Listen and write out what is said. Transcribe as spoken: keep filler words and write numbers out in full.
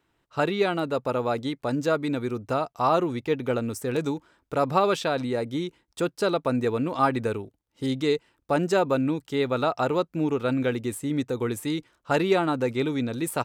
ಹರಿಯಾಣದ ಪರವಾಗಿ ಪಂಜಾಬಿನ ವಿರುದ್ಧ ಆರು ವಿಕೆಟ್ಗಳನ್ನು ಸೆಳೆದು ಪ್ರಭಾವಶಾಲಿಯಾಗಿ ಚೊಚ್ಚಲ ಪಂದ್ಯವನ್ನು ಆಡಿದರು, ಹೀಗೆ ಪಂಜಾಬ್ ಅನ್ನು ಕೇವಲ ಅರವತ್ಮೂರು ರನ್ಗಳಿಗೆ ಸೀಮಿತಗೊಳಿಸಿ ಹರಿಯಾಣದ ಗೆಲುವಿನಲ್ಲಿ ಸಹಾಯ ಮಾಡಿದರು.